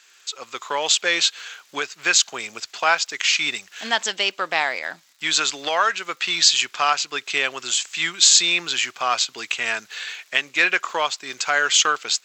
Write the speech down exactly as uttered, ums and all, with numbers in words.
of the crawl space with Visqueen, with plastic sheeting. And that's a vapor barrier. Use as large of a piece as you possibly can with as few seams as you possibly can and get it across the entire surface.